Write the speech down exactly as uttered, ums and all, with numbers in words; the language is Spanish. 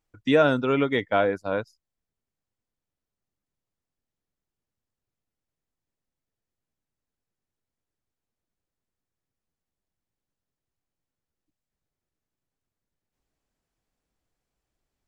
divertida dentro de lo que cabe, ¿sabes?